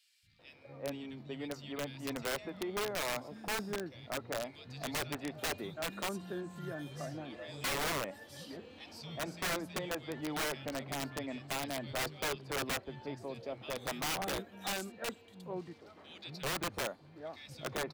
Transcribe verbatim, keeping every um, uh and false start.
In the uni you went to university here, or? Of course, yes. Okay. And what did you study? Accountancy and finance. Oh, really? Yes. And so, seeing as that you worked in accounting and finance, I spoke to a lot of people just at the market. I'm ex-auditor. Auditor? Yeah. Okay.